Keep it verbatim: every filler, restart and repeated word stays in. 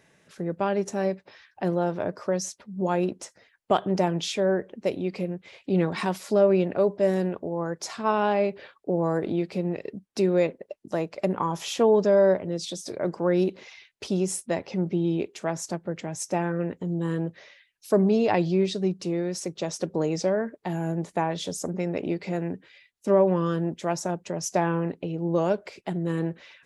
for your body type. I love a crisp white button-down shirt that you can, you know, have flowy and open, or tie, or you can do it like an off shoulder, and it's just a great piece that can be dressed up or dressed down. And then for me, I usually do suggest a blazer, and that is just something that you can throw on, dress up, dress down, a look. And then